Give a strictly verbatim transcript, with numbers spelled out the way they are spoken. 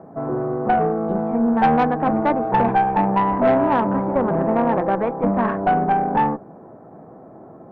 一緒に漫画の貸したりして、たまにはお菓子でも食べながらだべってさ。